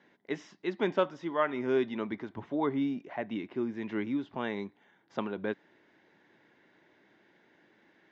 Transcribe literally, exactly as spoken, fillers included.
it's it's been tough to see Rodney Hood, you know, because before he had the Achilles injury, he was playing some of the best